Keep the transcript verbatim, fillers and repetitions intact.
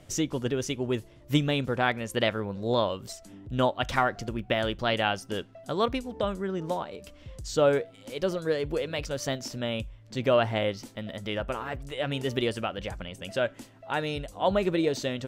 sequel to do a sequel with the main protagonist that everyone loves, not a character that we barely played as that a lot of people don't really like. So it doesn't really, it makes no sense to me to go ahead and, and do that. But I, I mean, this video is about the Japanese thing. So, I mean, I'll make a video soon